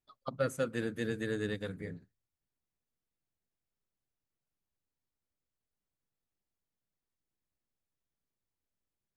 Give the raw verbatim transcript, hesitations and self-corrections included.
होता है सब धीरे धीरे धीरे धीरे करके।